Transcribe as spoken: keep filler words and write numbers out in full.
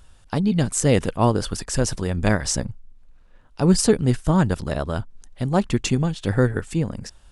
I need not say that all this was excessively embarrassing. I was certainly fond of Layla, and liked her too much to hurt her feelings,